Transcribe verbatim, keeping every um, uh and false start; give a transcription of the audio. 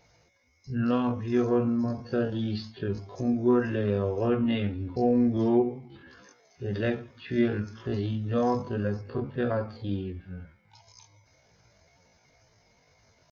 L'environnementaliste congolais René Ngongo est l'actuel président de la coopérative.